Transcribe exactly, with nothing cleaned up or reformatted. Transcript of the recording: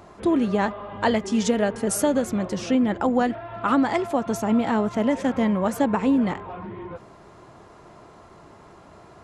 الطولية التي جرت في السادس من تشرين الأول عام ألف وتسعمائة وثلاثة وسبعين.